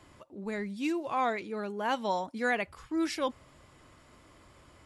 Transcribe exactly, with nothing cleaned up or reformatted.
where you are at your level, you're at a crucial